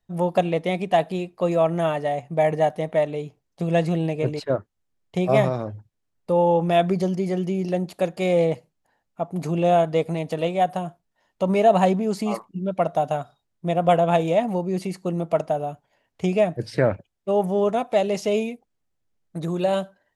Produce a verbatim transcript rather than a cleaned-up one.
वो कर लेते हैं कि ताकि कोई और ना आ जाए, बैठ जाते हैं पहले ही झूला झूलने के लिए। अच्छा। ठीक हाँ है। हाँ हाँ। तो मैं भी जल्दी जल्दी लंच करके अपना झूला देखने चले गया था। तो मेरा भाई भी उसी हाँ। स्कूल में पढ़ता था। मेरा बड़ा भाई है, वो भी उसी स्कूल में पढ़ता था। ठीक है। अच्छा। तो वो ना पहले से ही झूला